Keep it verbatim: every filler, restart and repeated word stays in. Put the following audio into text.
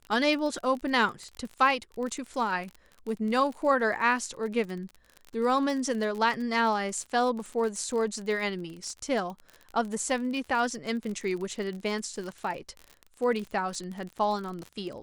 Unable to open out, to fight or to fly, with no quarter asked or given, the Romans and their Latin allies fell before the swords of their enemies, till, of the seventy thousand infantry which had advanced to the fight, forty thousand had fallen on the field.